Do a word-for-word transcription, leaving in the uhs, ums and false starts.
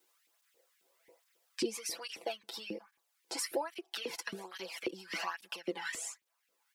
Jesus, we thank you just for the gift of life that you have given us.